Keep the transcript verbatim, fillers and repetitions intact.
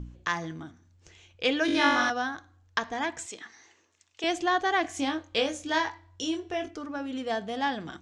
alma. Él lo llamaba ataraxia. ¿Qué es la ataraxia? Es la imperturbabilidad del alma.